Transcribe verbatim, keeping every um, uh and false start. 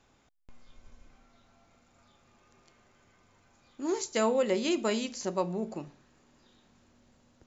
настя оля ей боится бабуку